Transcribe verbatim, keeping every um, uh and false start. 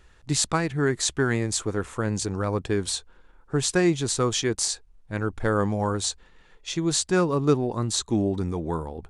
Despite her experience with her friends and relatives, her stage associates, and her paramours, she was still a little unschooled in the world.